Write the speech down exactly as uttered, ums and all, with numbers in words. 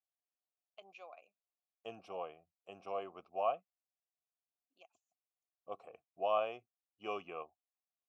Enjoy. Enjoy. Enjoy with Y? Yes. Okay. Y, yo-yo.